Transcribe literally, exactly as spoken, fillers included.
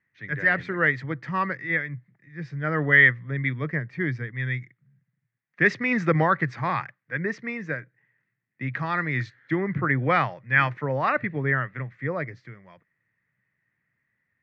That's dynamic. Absolutely right. So what Tom, you know, and just another way of maybe looking at it too is that, I mean, they, this means the market's hot. And this means that the economy is doing pretty well. Now, for a lot of people, they aren't, they don't feel like it's doing well.